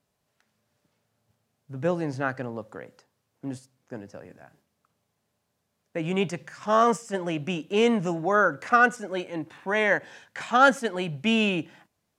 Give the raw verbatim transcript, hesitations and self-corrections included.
the building's not going to look great. I'm just going to tell you that. That you need to constantly be in the Word, constantly in prayer, constantly be